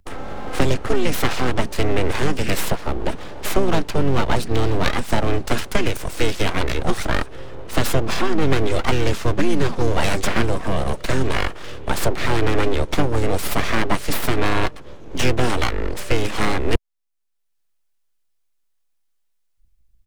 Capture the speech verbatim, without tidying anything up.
فلكل صحابة من هذه الصحب صورة ووزن وأثر تختلف فيه عن الأخرى، فسبحان من يؤلف بينه ويجعله ركاما، وسبحان من يكون السحاب في السماء جبالا فيها من